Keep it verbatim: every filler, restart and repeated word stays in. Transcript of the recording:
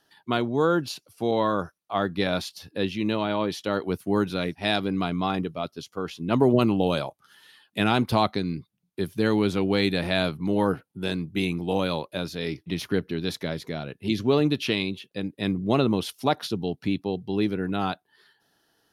My words for our guest, as you know, I always start with words I have in my mind about this person. Number one, loyal. And I'm talking, if there was a way to have more than being loyal as a descriptor, this guy's got it. He's willing to change, and and one of the most flexible people, believe it or not,